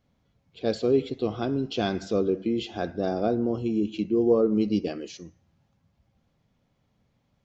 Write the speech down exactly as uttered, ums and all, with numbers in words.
کسایی که تا همین چند سال پیش حداقل ماهی یکی دو بار میدیدمشون.